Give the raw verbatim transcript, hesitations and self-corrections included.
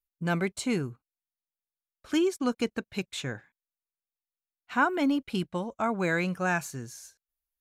Number two. Please look at the picture. How many people are wearing glasses?